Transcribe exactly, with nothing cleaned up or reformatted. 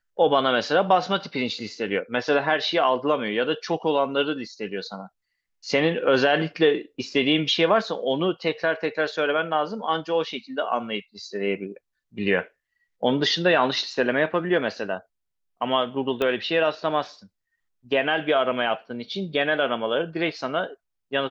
O bana mesela basmati pirinç listeliyor. Mesela her şeyi algılamıyor ya da çok olanları listeliyor sana. Senin özellikle istediğin bir şey varsa onu tekrar tekrar söylemen lazım. Anca o şekilde anlayıp listeleyebiliyor. Onun dışında yanlış listeleme yapabiliyor mesela. Ama Google'da öyle bir şeye rastlamazsın. Genel bir arama yaptığın için genel aramaları direkt sana yanıt